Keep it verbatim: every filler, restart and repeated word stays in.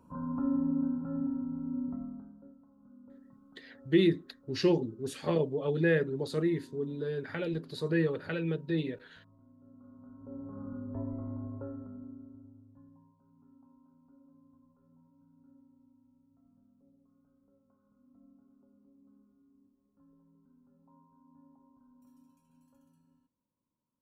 بيت وشغل وصحاب واولاد ومصاريف والحاله الاقتصاديه والحاله الماديه.